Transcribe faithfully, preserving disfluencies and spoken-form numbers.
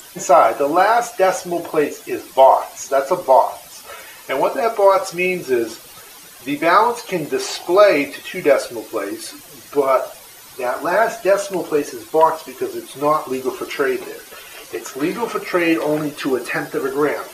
inside. The last decimal place is bots. That's a bots. And what that bots means is the balance can display to two decimal place, but that last decimal place is bots because it's not legal for trade there. It's legal for trade only to a tenth of a gram.